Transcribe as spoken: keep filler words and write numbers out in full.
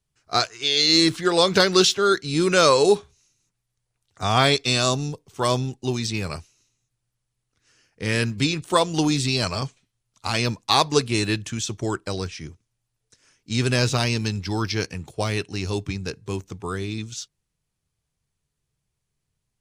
Uh, if you're a longtime listener, you know I am from Louisiana. And being from Louisiana, I am obligated to support L S U, even as I am in Georgia and quietly hoping that both the Braves